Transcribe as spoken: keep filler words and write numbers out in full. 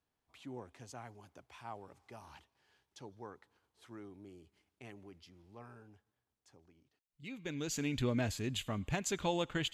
pure because I want the power of God to work through me. And would you learn to lead? You've been listening to a message from Pensacola Christian